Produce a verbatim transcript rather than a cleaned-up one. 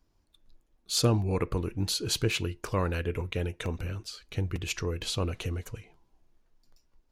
Some water pollutants, especially chlorinated organic compounds, can be destroyed sonochemically.